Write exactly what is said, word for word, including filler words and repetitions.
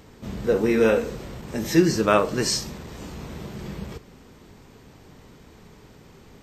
that we were enthused about this